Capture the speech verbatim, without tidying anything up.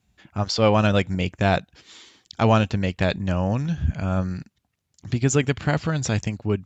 Um, so I want to like make that, I wanted to make that known, um, because like the preference I think would